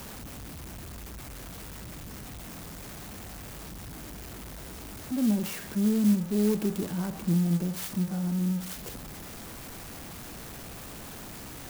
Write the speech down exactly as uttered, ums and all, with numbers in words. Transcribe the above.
Und mal spüren, wo du die Atmung am besten wahrnimmst.